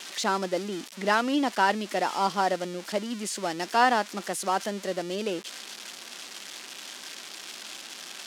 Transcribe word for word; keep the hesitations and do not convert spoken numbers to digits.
ಕ್ಷಾಮದಲ್ಲಿ ಗ್ರಾಮೀಣ ಕಾರ್ಮಿಕರ ಆಹಾರವನ್ನು ಖರೀದಿಸುವ ನಕಾರಾತ್ಮಕ ಸ್ವಾತಂತ್ರ್ಯದ ಮೇಲೆ